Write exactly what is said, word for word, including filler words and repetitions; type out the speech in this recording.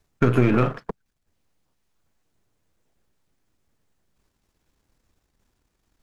Kötüydü.